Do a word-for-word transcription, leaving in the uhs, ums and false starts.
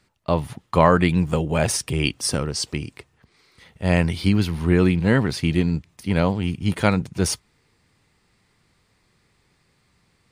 of guarding the West Gate, so to speak. And he was really nervous. He didn't, you know, he, he kind of dis-